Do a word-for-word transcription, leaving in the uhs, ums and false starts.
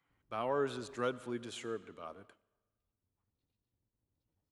Bowers is dreadfully disturbed about it.